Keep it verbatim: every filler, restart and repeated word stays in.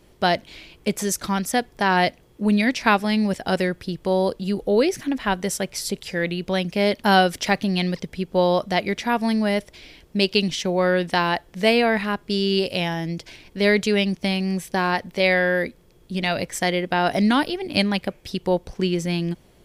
But it's this concept that when you're traveling with other people, you always kind of have this like security blanket of checking in with the people that you're traveling with, making sure that they are happy and they're doing things that they're, you know, excited about, and not even in like a people pleasing